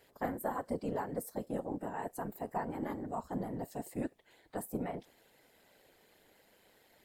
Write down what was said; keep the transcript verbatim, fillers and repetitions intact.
Bremse hatte die Landesregierung bereits am vergangenen Wochenende verfügt, dass die Menschen